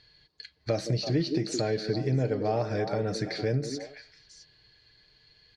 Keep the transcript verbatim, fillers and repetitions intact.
Was nicht wichtig sei für die innere Wahrheit einer Sequenz.